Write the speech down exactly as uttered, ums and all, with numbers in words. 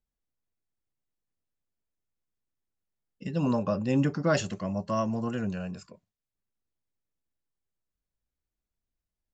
え、でもなんか電力会社とかまた戻れるんじゃないんですか？